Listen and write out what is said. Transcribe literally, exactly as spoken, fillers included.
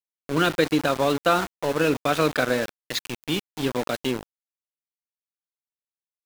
Una petita volta obre el pas al carrer, esquifit i evocatiu.